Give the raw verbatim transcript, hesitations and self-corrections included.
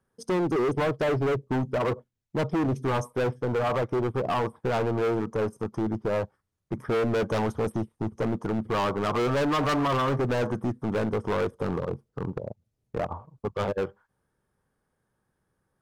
Stimmt, es läuft eigentlich recht gut, aber natürlich, du hast recht, wenn der Arbeitgeber für, auch für einen will, das ist natürlich äh, bequemer, da muss man sich nicht damit rumplagen. Aber wenn man dann mal angemeldet ist und wenn das läuft, dann läuft. Und äh, ja, von daher